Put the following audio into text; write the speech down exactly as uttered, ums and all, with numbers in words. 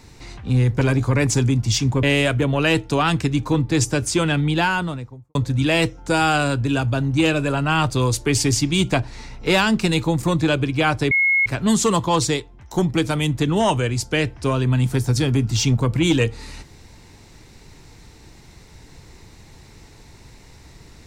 eh, per la ricorrenza del venticinque. Eh, abbiamo letto anche di contestazione a Milano nei confronti di Letta, della bandiera della NATO spesso esibita, e anche nei confronti della brigata ebraica. Non sono cose completamente nuove rispetto alle manifestazioni del venticinque aprile.